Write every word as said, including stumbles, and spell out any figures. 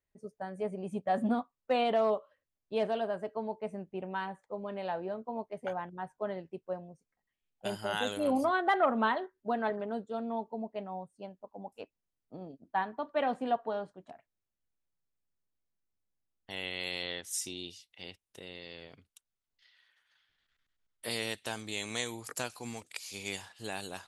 sustancias ilícitas, ¿no? Pero, y eso los hace como que sentir más como en el avión, como que se van más con el tipo de música. Entonces, ajá, si uno anda normal, bueno, al menos yo no, como que no siento como que mmm, tanto, pero sí lo puedo escuchar. Eh, sí, este, eh, también me gusta como que la, la,